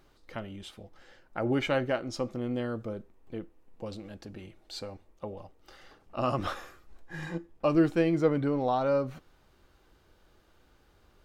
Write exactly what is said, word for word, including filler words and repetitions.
kind of useful. I wish I had gotten something in there, but it wasn't meant to be. So, oh well. Um, other things I've been doing a lot of.